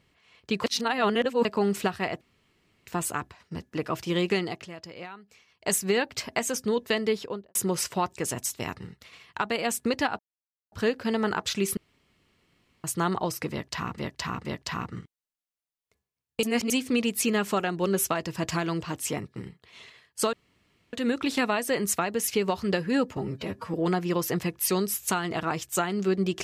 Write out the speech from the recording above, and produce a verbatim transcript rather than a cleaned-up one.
Die Wirkung flache etwas ab. Mit Blick auf die Regeln erklärte er, es wirkt, es ist notwendig und es muss fortgesetzt werden. Aber erst Mitte April könne man abschließend Maßnahmen ausgewirkt haben. Intensivmediziner fordern bundesweite Verteilung Patienten. Sollte möglicherweise in zwei bis vier Wochen der Höhepunkt der Coronavirus-Infektionszahlen erreicht sein, würden die